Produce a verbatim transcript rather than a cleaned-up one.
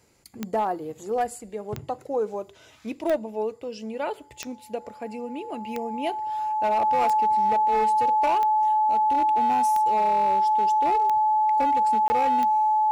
Далее взяла себе вот такой вот, не пробовала тоже ни разу, почему-то всегда проходила мимо, Биомед, ополаскиватель для полости рта. Тут у нас что-что? Комплекс натуральный